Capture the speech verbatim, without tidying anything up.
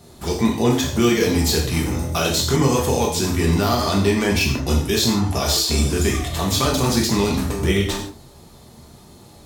Gruppen und Bürgerinitiativen. Als Kümmerer vor Ort sind wir nah an den Menschen und wissen, was sie bewegt. Am zweiundzwanzigsten neunten wählt